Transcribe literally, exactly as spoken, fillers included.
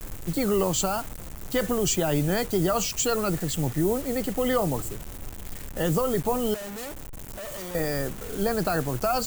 Η γλώσσα και πλούσια είναι και για όσους ξέρουν να τη χρησιμοποιούν είναι και πολύ όμορφη. Εδώ λοιπόν λένε, ε, ε, λένε τα ρεπορτάζ